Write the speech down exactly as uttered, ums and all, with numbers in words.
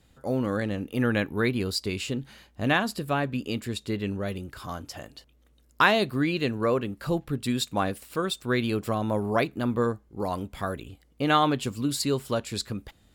owner and an internet radio station, and asked if I'd be interested in writing content. I agreed and wrote and co-produced my first radio drama, Right Number, Wrong Party, in homage of Lucille Fletcher's companion